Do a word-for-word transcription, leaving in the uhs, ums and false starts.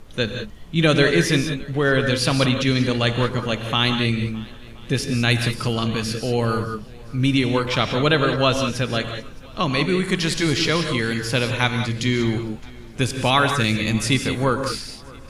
that, you know, there isn't where there's somebody doing the legwork of like finding this Knights of Columbus or Media Workshop or whatever it was and said like, oh, maybe we could just do a show here instead of having to do this bar thing and see if it works.